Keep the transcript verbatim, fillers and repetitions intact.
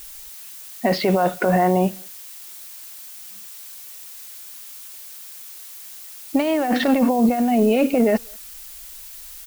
ऐसी बात तो है नहीं। नहीं एक्चुअली हो गया ना ये कि जैसे